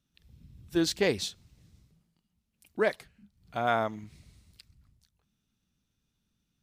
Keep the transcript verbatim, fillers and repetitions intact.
this case. Rick. Um,